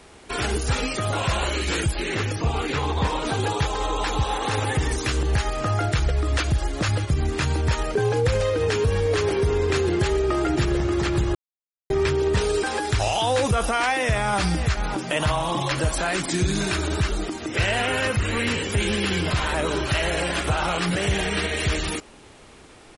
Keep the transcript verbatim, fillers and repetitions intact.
All that I am and all that I do, everything I will ever make.